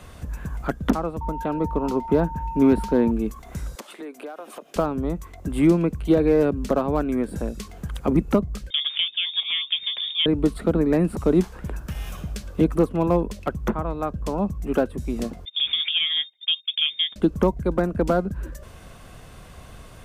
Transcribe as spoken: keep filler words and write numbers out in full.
अठारह सौ पंचानवे करोड़ रुपया निवेश करेंगे। पिछले ग्यारह सप्ताह में जियो में किया गया बढ़ावा निवेश है। अभी तक बेचकर रिलायंस करीब एक दशमलव अठारह लाख करोड़ जुटा चुकी है। टिकटॉक के बैन के बाद